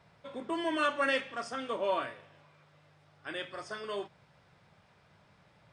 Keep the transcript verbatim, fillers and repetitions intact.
કુટુંબમાં પણ એક પ્રસંગ હોય અને પ્રસંગનો